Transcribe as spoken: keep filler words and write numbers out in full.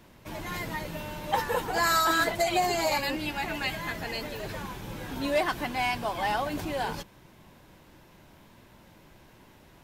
ไม่ได้อะไรเลยลาไปเลยอันนั้นมีไว้ทำไมหักคะแนนจริงมีไว้หักคะแนนบอกแล้วไม่เชื่อ